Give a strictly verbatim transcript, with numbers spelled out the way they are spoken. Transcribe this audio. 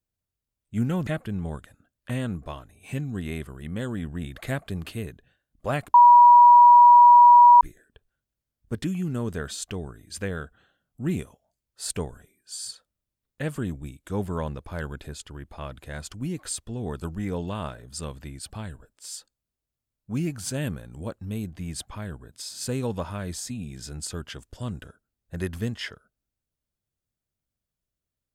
You know Captain Morgan, Anne Bonny, Henry Avery, Mary Read, Captain Kidd, Black Beard. But do you know their stories, their real stories? Every week over on the Pirate History Podcast, we explore the real lives of these pirates. We examine what made these pirates sail the high seas in search of plunder and adventure.